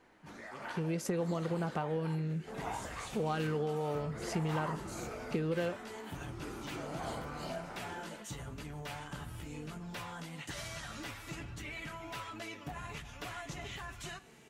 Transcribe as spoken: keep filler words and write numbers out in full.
que hubiese como algún apagón o algo similar que dure.